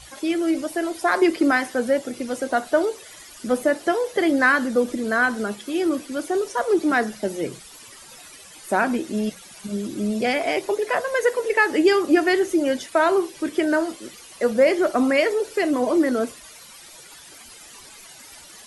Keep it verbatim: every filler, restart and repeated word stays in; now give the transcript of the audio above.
aquilo e você não sabe o que mais fazer, porque você tá tão, você é tão treinado e doutrinado naquilo que você não sabe muito mais o que fazer, sabe? E, e, e é, é complicado, mas é complicado. E eu, e eu vejo assim, eu te falo porque não, eu vejo o mesmo fenômeno